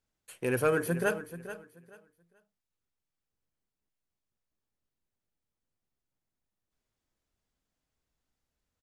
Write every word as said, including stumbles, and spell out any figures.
يعني فاهم الفكره.